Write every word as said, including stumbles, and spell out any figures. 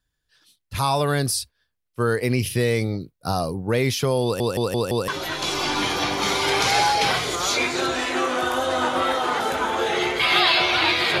tolerance for anything uh, racial.